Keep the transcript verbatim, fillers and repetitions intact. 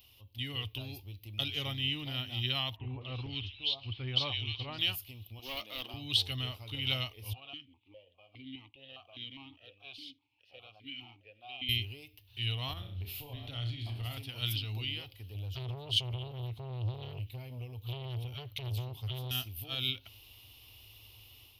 يعطوا الإيرانيون يعطوا الروس مسيرات في أوكرانيا، والروس كما قيل هم يعطون إيران الأس ثلاثمائة لإيران لتعزيز دفاعاتها الجوية. الروس يريدون أن يكونوا هنا لكي يتأكدوا